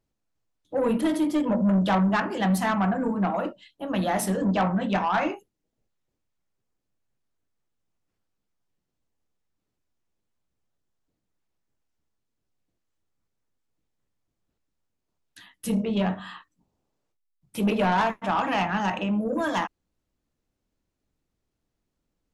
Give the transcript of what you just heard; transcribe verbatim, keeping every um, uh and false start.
Ui thế, thế, thế một mình chồng gánh thì làm sao mà nó nuôi nổi. Nếu mà giả sử thằng chồng nó giỏi. Thì bây giờ thì bây giờ rõ ràng là em muốn là